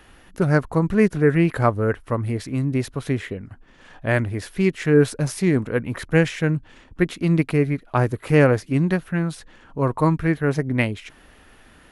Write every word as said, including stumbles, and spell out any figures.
to have completely recovered from his indisposition, and his features assumed an expression which indicated either careless indifference or complete resignation.